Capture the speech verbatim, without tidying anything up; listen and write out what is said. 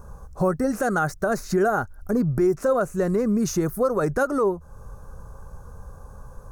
हॉटेलचा नाश्ता शिळा आणि बेचव असल्याने मी शेफवर वैतागलो.